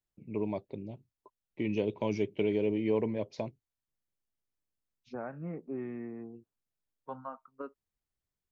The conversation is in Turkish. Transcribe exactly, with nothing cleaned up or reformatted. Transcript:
durum hakkında? Güncel konjektüre göre bir yorum yapsan. Yani e, konu hakkında